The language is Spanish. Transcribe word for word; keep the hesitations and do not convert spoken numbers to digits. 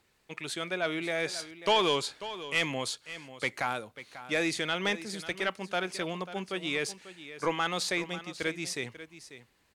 La conclusión de la Biblia es todos hemos pecado. Y adicionalmente, si usted quiere apuntar el segundo punto allí, es Romanos seis veintitrés dice: